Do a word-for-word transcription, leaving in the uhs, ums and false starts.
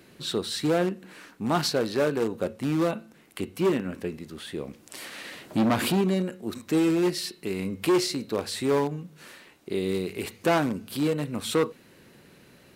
social más allá de la educativa que tiene nuestra institución. Imaginen ustedes en qué situación eh, están quienes nosotros